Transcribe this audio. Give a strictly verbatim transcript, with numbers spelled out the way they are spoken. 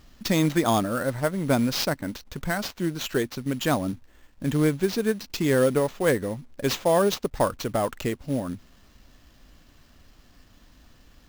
Obtained the honor of having been the second to pass through the Straits of Magellan, and to have visited Tierra del Fuego as far as the parts about Cape Horn.